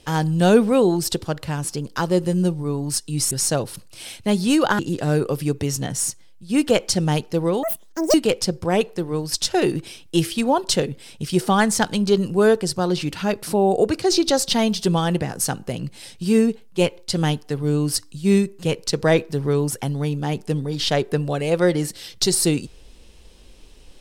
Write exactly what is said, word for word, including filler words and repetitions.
are no rules to podcasting other than the rules you yourself. Now, you are the C E O of your business. You get to make the rules and you get to break the rules too if you want to. If you find something didn't work as well as you'd hoped for, or because you just changed your mind about something, you get to make the rules. You get to break the rules and remake them, reshape them, whatever it is to suit you.